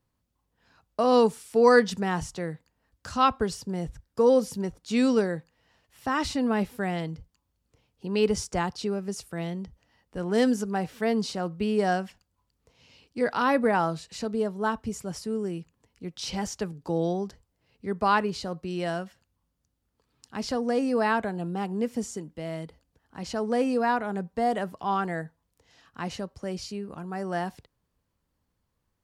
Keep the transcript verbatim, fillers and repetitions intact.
Oh, forge master, coppersmith, goldsmith, jeweler, fashion my friend. He made a statue of his friend. The limbs of my friend shall be of... Your eyebrows shall be of lapis lazuli, your chest of gold, your body shall be of... I shall lay you out on a magnificent bed. I shall lay you out on a bed of honor. I shall place you on my left,